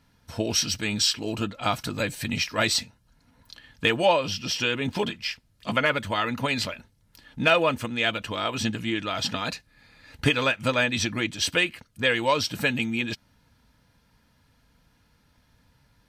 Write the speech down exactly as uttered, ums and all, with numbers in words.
horses being slaughtered after they've finished racing. There was disturbing footage of an abattoir in Queensland. No one from the abattoir was interviewed last night. Peter V'landys agreed to speak. There he was, defending the industry.